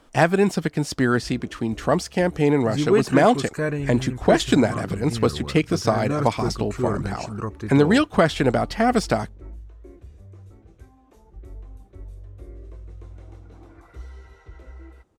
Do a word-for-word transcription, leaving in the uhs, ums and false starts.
Evidence of a conspiracy between Trump's campaign and Russia was mounting, and to question that evidence was to take the side of a hostile foreign power. And the real question about Tavistock